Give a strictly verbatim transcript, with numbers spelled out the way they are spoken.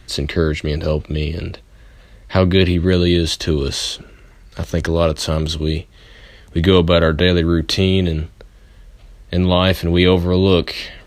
it's encouraged me and helped me, and how good he really is to us. I think a lot of times we we go about our daily routine and in life, and we overlook